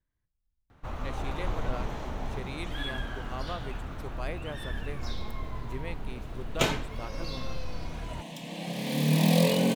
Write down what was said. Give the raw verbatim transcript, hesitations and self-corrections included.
ਨਸ਼ੀਲੇ ਪਦਾਰਥ ਸਰੀਰ ਦੀਆਂ ਗੁਹਾਵਾਂ ਵਿੱਚ ਛੁਪਾਏ ਜਾ ਸਕਦੇ ਹਨ, ਜਿਵੇਂ ਕਿ ਗੁਦਾ ਵਿੱਚ ਦਾਖਲ ਹੋਣਾ।